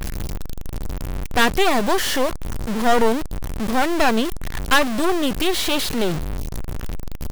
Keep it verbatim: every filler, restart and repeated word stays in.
তাতে অবশ্য ধর্ম, ভণ্ডামি আর দুর্নীতির শেষ নেই।